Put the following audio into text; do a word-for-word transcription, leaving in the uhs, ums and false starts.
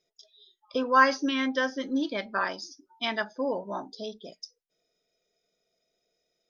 A wise man doesn't need advice, and a fool won't take it.